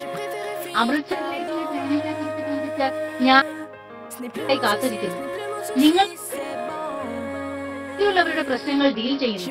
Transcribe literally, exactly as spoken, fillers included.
അമൃത്സറിലേക്കുള്ള ട്രെയിനിനെ കുറിച്ച് ചിന്തിച്ച് ഞാൻ കാത്തിരിക്കുന്നു. നിങ്ങളുള്ളവരുടെ പ്രശ്നങ്ങൾ ഡീൽ ചെയ്യുന്നു.